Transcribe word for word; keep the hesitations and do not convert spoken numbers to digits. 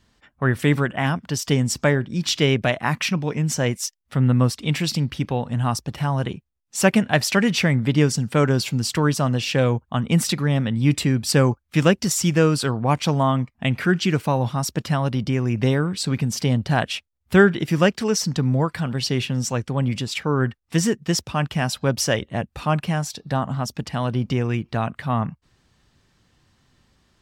or your favorite app to stay inspired each day by actionable insights from the most interesting people in hospitality. Second, I've started sharing videos and photos from the stories on this show on Instagram and YouTube, so if you'd like to see those or watch along, I encourage you to follow Hospitality Daily there so we can stay in touch. Third, if you'd like to listen to more conversations like the one you just heard, visit this podcast website at podcast dot hospitality daily dot com.